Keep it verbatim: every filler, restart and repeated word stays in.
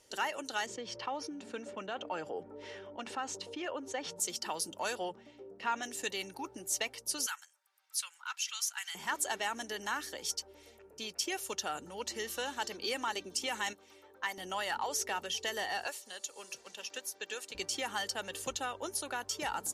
dreiunddreißigtausendfünfhundert Euro und fast vierundsechzigtausend Euro kamen für den guten Zweck zusammen. Zum Abschluss eine herzerwärmende Nachricht. Die Tierfutter-Nothilfe hat im ehemaligen Tierheim eine neue Ausgabestelle eröffnet und unterstützt bedürftige Tierhalter mit Futter und sogar Tierarzt.